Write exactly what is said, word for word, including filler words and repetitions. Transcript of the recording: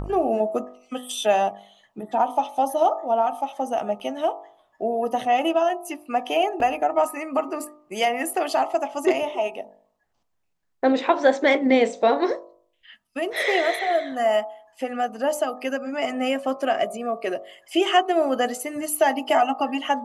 وما كنت مش مش عارفة احفظها ولا عارفة احفظ اماكنها. وتخيلي بقى انت في مكان بقالك اربع سنين برضو، يعني لسه مش عارفة تحفظي اي حاجة. انا مش حافظه اسماء الناس، فاهمه. وانتي مثلا في المدرسة وكده، بما ان هي فترة قديمة وكده، في حد من المدرسين لسه ليكي علاقة بيه لحد